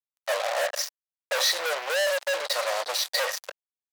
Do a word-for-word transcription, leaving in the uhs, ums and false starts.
Als verschiedene Wörter literarisch Texte.